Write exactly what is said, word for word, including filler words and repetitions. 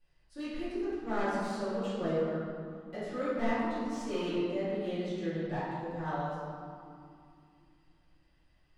So he picked up the prize of so much labor and threw it back into the sea, and then began his journey back to the palace.